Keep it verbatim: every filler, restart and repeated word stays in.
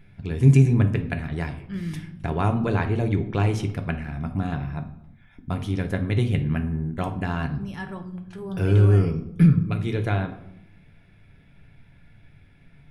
เลยจริงๆมันเป็นปัญหาใหญ่แต่ว่าเวลาที่เราอยู่ใกล้ชิดกับปัญหามากๆครับบางทีเราจะไม่ได้เห็นมันรอบด้านมีอารมณ์ร่วมไปด้วยบางทีเราจะ